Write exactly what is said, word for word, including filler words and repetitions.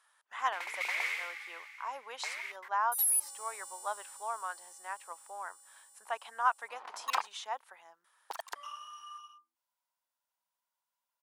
Madam, said Prince Curlicue, I wish to be allowed to restore your beloved Florimond to his natural form, since I cannot forget the tears you shed for him.